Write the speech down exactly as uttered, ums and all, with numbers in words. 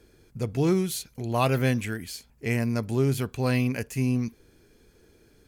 The Blues, a lot of injuries, and the Blues are playing a team